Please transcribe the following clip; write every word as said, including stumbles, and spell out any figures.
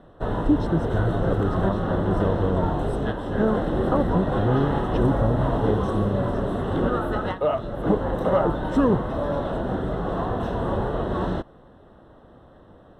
Teach this guy to cover his mouth and his elbow. Well, I'll take the old Joe Biden kids names. You want to sit back? Uh, uh, true.